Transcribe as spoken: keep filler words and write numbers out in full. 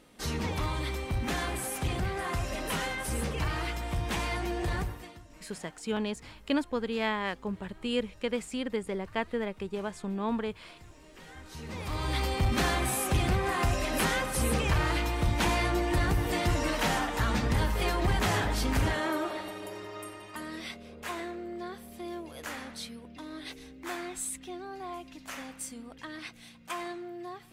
Sus acciones, ¿qué nos podría compartir, qué decir desde la cátedra que lleva su nombre?